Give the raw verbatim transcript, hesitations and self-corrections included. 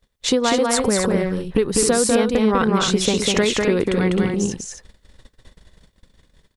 She lighted it squarely, squarely, but it was so damp and rotten that she sank straight through it to her knees.